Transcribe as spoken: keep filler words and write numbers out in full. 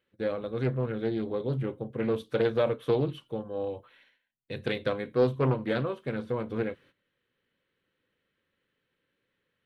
De hablando siempre de videojuegos, yo compré los tres Dark Souls como en treinta mil pesos colombianos, que en este momento serían